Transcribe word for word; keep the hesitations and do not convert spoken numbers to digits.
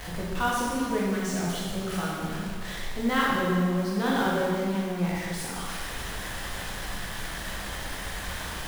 I could possibly bring myself to think fondly of, and that woman was none other than Henriette herself.